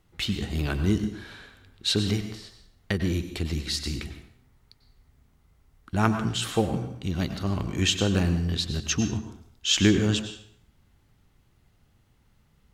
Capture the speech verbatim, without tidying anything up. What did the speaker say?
Pia hænger ned, så let, at det ikke kan ligge stille. Lampens form erindrer om Østerlandenes natur, slørets